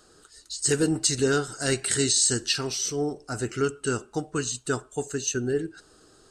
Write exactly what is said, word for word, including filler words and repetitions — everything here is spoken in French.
Steven Tyler a écrit cette chanson avec l'auteur-compositeur professionnel